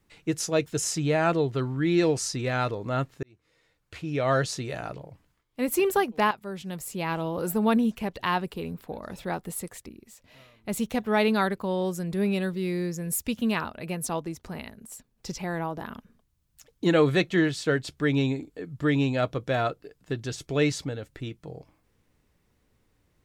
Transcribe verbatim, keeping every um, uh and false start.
It's like the Seattle, the real Seattle, not the P R Seattle. And it seems like that version of Seattle is the one he kept advocating for throughout the sixties, as he kept writing articles and doing interviews and speaking out against all these plans to tear it all down. You know, Victor starts bringing bringing up about the displacement of people.